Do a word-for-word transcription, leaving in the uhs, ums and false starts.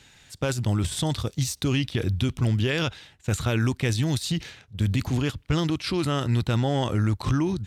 Ça se passe dans le centre historique de Plombières. Ça sera l'occasion aussi de découvrir plein d'autres choses, hein, notamment le Clos